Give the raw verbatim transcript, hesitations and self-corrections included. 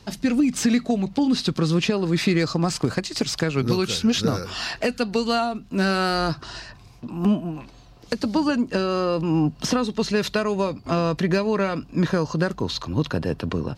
А впервые целиком и полностью прозвучало в эфире «Эхо Москвы». Хотите, расскажу? Это ну, было очень смешно. Да. Это была... Э, это было э, сразу после второго э, приговора Михаилу Ходорковскому. Вот когда это было.